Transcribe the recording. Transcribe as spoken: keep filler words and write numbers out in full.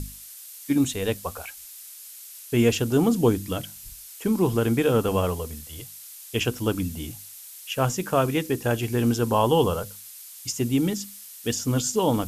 Gülümseyerek bakar. Ve yaşadığımız boyutlar, tüm ruhların bir arada var olabildiği, yaşatılabildiği, şahsi kabiliyet ve tercihlerimize bağlı olarak istediğimiz ve sınırsız olana